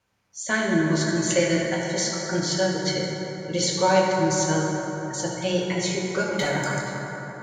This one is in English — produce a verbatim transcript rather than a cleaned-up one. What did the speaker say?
Simon was considered a fiscal conservative who described himself as a pay-as-you-go democrat.